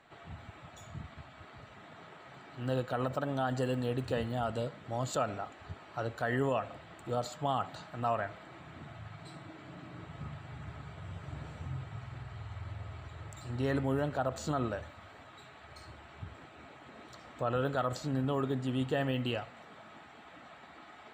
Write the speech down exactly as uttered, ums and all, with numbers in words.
ഇന്ന് കള്ളത്തരം കാണിച്ചത് നേടിക്കഴിഞ്ഞാൽ അത് മോശമല്ല, അത് കഴിവാണ്. യു ആർ സ്മാർട്ട് എന്നാ പറയണം. ഇന്ത്യയിൽ മുഴുവൻ കറപ്ഷനല്ലേ, പലരും കറപ്ഷൻ നിന്ന് കൊടുക്കും ജീവിക്കാൻ വേണ്ടിയാണ്.